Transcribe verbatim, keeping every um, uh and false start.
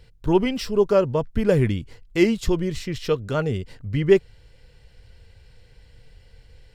প্রবীণ সুরকার বাপ্পি লাহিড়ী এই ছবির শীর্ষক গানে বিবেক